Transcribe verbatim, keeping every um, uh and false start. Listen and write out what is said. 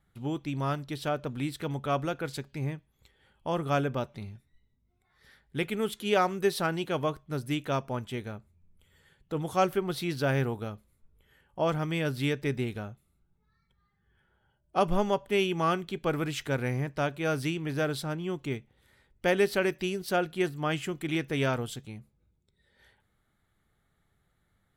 مضبوط ایمان کے ساتھ ابلیس کا مقابلہ کر سکتے ہیں اور غالب آتے ہیں۔ لیکن اس کی آمد ثانی کا وقت نزدیک آ پہنچے گا تو مخالف مسیح ظاہر ہوگا اور ہمیں اذیتیں دے گا۔ اب ہم اپنے ایمان کی پرورش کر رہے ہیں تاکہ عظیم اظہار ثانیوں کے پہلے ساڑھے تین سال کی آزمائشوں کے لیے تیار ہو سکیں۔